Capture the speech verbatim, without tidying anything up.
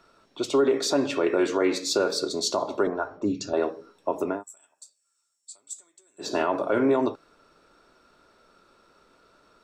just to really accentuate those raised surfaces and start to bring that detail of the mouth out. So I'm just going to be doing this now, but only on the